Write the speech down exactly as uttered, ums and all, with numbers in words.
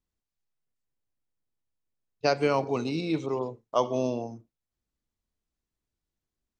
Já viu em algum livro, algum...